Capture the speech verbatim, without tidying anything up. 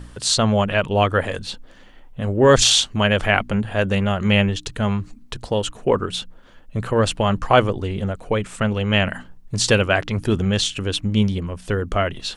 somewhat at loggerheads. And worse might have happened had they not managed to come to close quarters and correspond privately in a quite friendly manner, instead of acting through the mischievous medium of third parties.